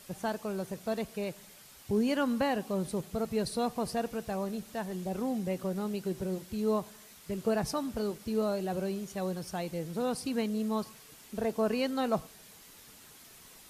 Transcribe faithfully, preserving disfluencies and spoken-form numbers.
conversar con los sectores que pudieron ver con sus propios ojos ser protagonistas del derrumbe económico y productivo, del corazón productivo de la provincia de Buenos Aires. Nosotros sí venimos recorriendo los